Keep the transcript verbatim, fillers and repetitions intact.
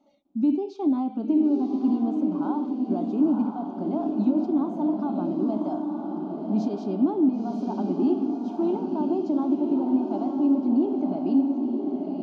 විදේශ ණය ප්‍රතිව්‍යුහගත කිරීම සඳහා රජයෙන් ඉදිරිපත් කළ යෝජනා සලකා බලනු ඇත. විශේෂයෙන්ම මේ වසර අගදී ශ්‍රී ලංකාවේ ජනාධිපතිවරණය පැවැත්වීමට නියමිත බැවින්